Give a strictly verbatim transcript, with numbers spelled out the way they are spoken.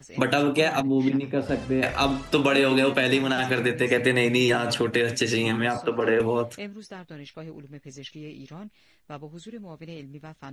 But अब क्या, अब वो भी नहीं कर सकते, अब तो बड़े हो गए, वो पहले ही मना कर देते, कहते नहीं नहीं यहाँ छोटे बच्चे चाहिए हमें, आप तो बड़े हो बहुत. امروز در دانشگاه علوم پزشکی ایران و با حضور معاون علمی و